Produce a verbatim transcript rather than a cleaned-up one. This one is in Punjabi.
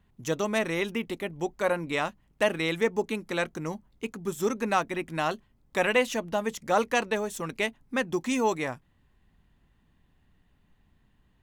ਜਦੋਂ ਮੈਂ ਰੇਲ ਦੀ ਟਿਕਟ ਬੁੱਕ ਕਰਨ ਗਿਆ ਤਾਂ ਰੇਲਵੇ ਬੁਕਿੰਗ ਕਲਰਕ ਨੂੰ ਇੱਕ ਬਜ਼ੁਰਗ ਨਾਗਰਿਕ ਨਾਲ ਕਰੜੇ ਸ਼ਬਦਾਂ ਵਿੱਚ ਗੱਲ ਕਰਦੇ ਹੋਏ ਸੁਣ ਕੇ ਮੈਂ ਦੁਖੀ ਹੋ ਗਿਆ।